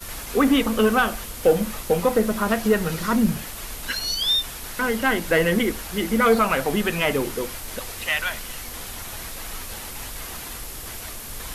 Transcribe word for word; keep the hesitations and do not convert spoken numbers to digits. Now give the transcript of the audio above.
อุ้ยพี่บังเอิญมากผมผมก็เป็นสภานักเรียนเหมือนกันใช่ใช่ไหนไหนพี่พี่พี่เล่าให้ฟังหน่อยของพี่เป็นไงเดี๋ยวเดี๋ยวแชร์ด้วย